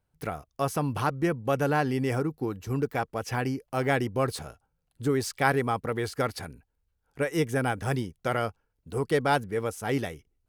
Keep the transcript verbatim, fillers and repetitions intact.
त्र असम्भाव्य बदला लिनेहरूको झुन्डका पछाडि अगाडि बढ्छ जो यस कार्यमा प्रवेश गर्छन् र एकजना धनी तर धोकेबाज व्यवसायीलाई